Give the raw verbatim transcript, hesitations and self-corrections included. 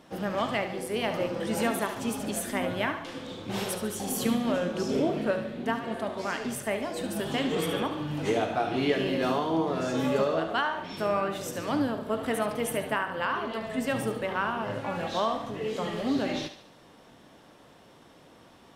Vraiment réalisé avec plusieurs artistes israéliens, une exposition de groupe d'art contemporain israélien sur ce thème justement. Et à Paris, à Et Milan, à New York. Pourquoi pas dans, justement de représenter cet art-là dans plusieurs opéras en Europe ou dans le monde.